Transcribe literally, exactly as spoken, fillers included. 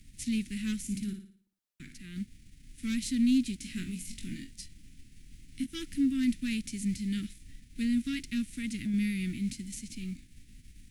to leave the house until lockdown, for I shall need you to help me sit on it. If our combined weight isn't enough, we'll invite Elfreda and Miriam into the sitting.